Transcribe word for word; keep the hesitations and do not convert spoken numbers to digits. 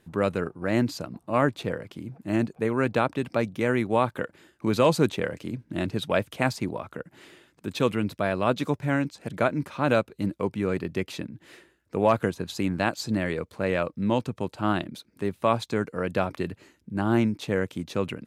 brother Ransom are Cherokee, and they were adopted by Gary Walker, who is also Cherokee, and his wife Cassie Walker. The children's biological parents had gotten caught up in opioid addiction. The Walkers have seen that scenario play out multiple times. They've fostered or adopted nine Cherokee children.